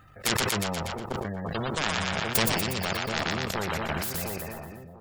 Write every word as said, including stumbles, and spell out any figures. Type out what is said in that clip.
やってることも、もともとはね、全然意味があって、いい行為だったんですね。